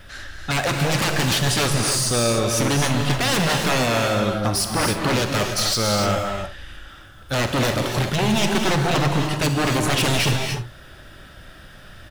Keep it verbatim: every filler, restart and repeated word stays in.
А это никак, конечно, не связано с современным Китаем, это там споры то ли это с то ли это укрепление, которое было вокруг Китай-города изначально еще